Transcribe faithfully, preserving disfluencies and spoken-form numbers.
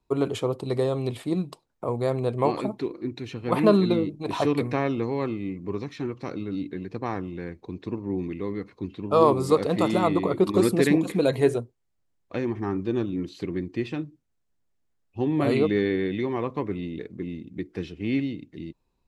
كل الاشارات اللي جايه من الفيلد او جايه من اه، الموقع، انتوا انتوا واحنا شغالين اللي ال- الشغل بنتحكم. بتاع اللي هو البرودكشن، اللي بتاع اللي اللي تبع الكنترول روم، اللي هو بيبقى في كنترول اه روم وبيبقى بالظبط، انتوا هتلاقي عندكم فيه اكيد قسم اسمه مونيتورنج. قسم الاجهزه. ايوه، ما احنا عندنا الانسترومنتيشن، هم ايوه اللي ليهم علاقه بال... بال... بالتشغيل